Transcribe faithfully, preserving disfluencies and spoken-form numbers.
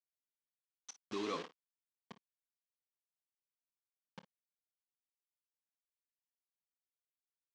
Duro.